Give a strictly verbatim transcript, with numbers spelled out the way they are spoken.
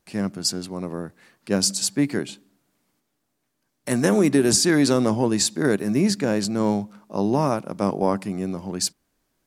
campus as one of our guest speakers. And then we did a series on the Holy Spirit, and these guys know a lot about walking in the Holy Spirit.